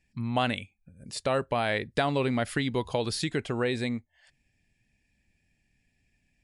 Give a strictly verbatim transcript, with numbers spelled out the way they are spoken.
money. Start by downloading my free ebook called The Secret to Raising